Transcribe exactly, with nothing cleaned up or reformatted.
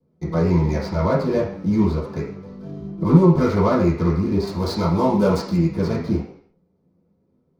по имени основателя Юзовкой. В нем проживали и трудились в основном донские казаки.